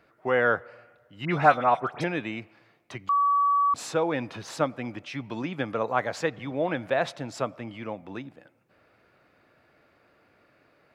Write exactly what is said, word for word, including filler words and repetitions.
where you have an opportunity to get so into something that you believe in, but like I said, you won't invest in something you don't believe in.